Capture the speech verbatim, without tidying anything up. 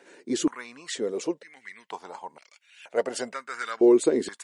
y su reinicio en los últimos minutos de la jornada. Representantes de la bolsa insisten